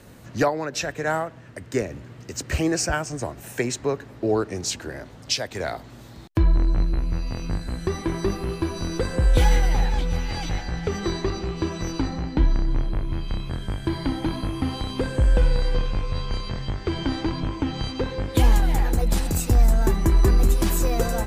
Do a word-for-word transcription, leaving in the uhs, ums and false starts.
Y'all want to check it out? Again, it's Paint Assassins on Facebook or Instagram. Check it out.